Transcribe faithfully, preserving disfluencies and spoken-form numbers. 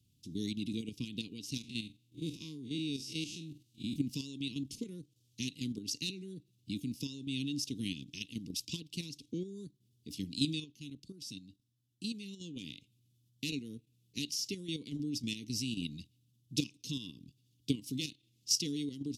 where you need to go to find out what's happening with our radio station. You can follow me on Twitter at Embers Editor. You can follow me on Instagram at Embers Podcast, or if you're an email kind of person, email away. Editor at stereo embers magazine dot com. Don't forget, Stereo Embers